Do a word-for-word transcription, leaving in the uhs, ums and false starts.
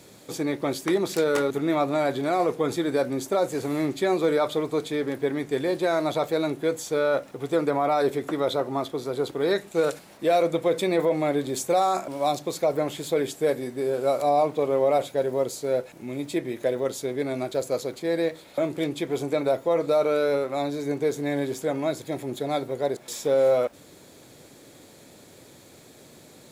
Să ne constituim, să întrunim adunarea generală, Consiliul de Administrație, să numim cenzori, absolut tot ce permite legea, în așa fel încât să putem demara efectiv, așa cum am spus, acest proiect. Iar după ce ne vom înregistra, am spus că avem și solicitări de altor orașe care vor să, municipii care vor să vină în această asociere. În principiu suntem de acord, dar am zis din întâi să ne înregistrăm noi, să fim funcționali pe care să